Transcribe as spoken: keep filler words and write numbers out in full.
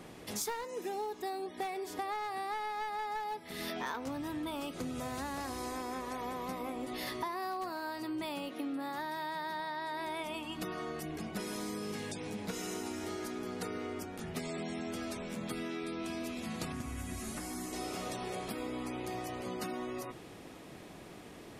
ฉันรู้ต้องเป็นฉัน I wanna make it mine I wanna make it mine